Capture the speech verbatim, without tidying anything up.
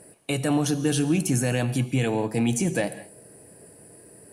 Это может даже выйти за рамки Первого комитета.